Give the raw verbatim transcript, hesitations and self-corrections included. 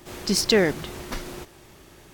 disturbed.